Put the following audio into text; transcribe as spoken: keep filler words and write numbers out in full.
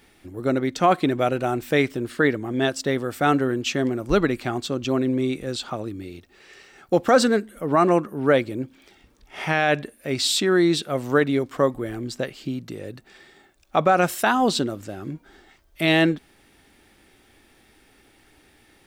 We're going to be talking about it on Faith and Freedom. I'm Matt Staver, founder and chairman of Liberty Counsel. Joining me is Holly Mead. Well, President Ronald Reagan had a series of radio programs that he did, about a thousand of them, and